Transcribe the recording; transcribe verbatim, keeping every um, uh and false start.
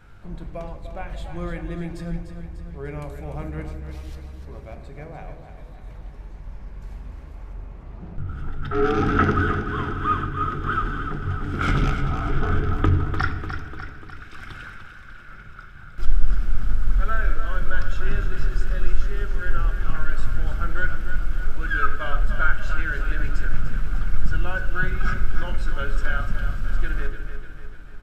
Welcome to Bart's Bash. We're in Lymington. We're in our four hundred. We're about to go out. Hello, I'm Matt Shears. This is Ellie Shear. We're in our R S four hundred. We're doing Bart's Bash here in Lymington. It's a light breeze, lots of boats out. It's going to be a bit